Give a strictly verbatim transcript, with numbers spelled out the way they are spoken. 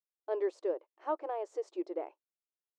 Understood. How can I assist you today?